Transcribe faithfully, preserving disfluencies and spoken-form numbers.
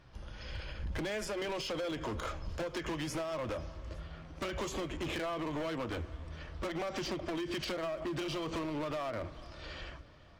Kneza Miloša Velikog, poteklog iz naroda, prkosnog i hrabrog vojvode, pragmatičnog političara i državotvornog vladara,